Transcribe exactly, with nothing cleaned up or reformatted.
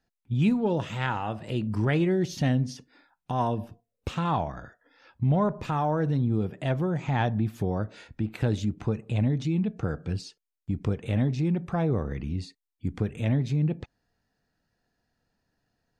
you will have a greater sense of power, more power than you have ever had before, because you put energy into purpose, you put energy into priorities, you put energy into